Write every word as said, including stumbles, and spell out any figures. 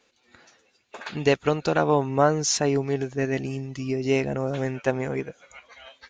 de pronto la voz mansa y humilde del indio llega nuevamente a mi oído: